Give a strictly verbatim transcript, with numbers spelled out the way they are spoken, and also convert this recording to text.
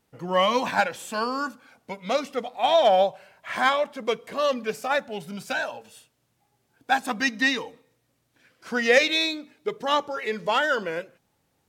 grow, how to serve, but most of all, how to become disciples themselves. That's a big deal. Creating the proper environment